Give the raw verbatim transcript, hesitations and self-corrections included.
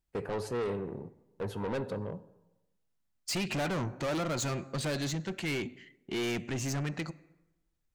que cause en, en su momento, ¿no? Sí, claro, toda la razón. O sea, yo siento que eh, precisamente